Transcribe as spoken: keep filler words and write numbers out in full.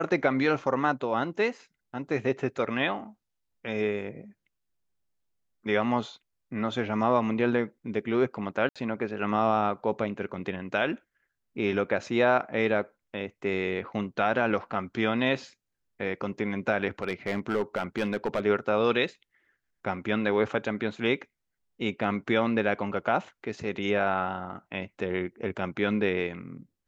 parte cambió el formato antes, antes de este torneo. Eh, digamos, no se llamaba Mundial de, de Clubes como tal, sino que se llamaba Copa Intercontinental. Y lo que hacía era este, juntar a los campeones eh, continentales, por ejemplo, campeón de Copa Libertadores, campeón de UEFA Champions League y campeón de la CONCACAF, que sería este, el, el campeón de,